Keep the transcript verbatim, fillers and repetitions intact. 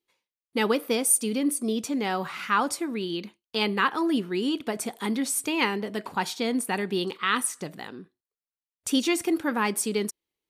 Now with this, students need to know how to read, and not only read, but to understand the questions that are being asked of them. Teachers can provide students